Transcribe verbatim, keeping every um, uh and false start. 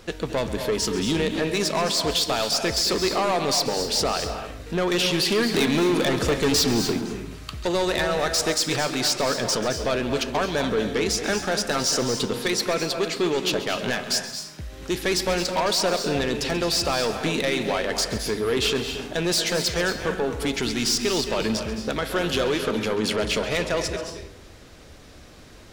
above the face of the unit, and these are switch style sticks, so they are on the smaller side. No issues here, they move and click in smoothly. Below the analog sticks, we have the start and select button, which are membrane based and press down similar to the face buttons, which we will check out next. The face buttons are set up in the Nintendo style B A Y X configuration, and this transparent purple features the Skittles buttons that my friend Joey from Joey's Retro Handhelds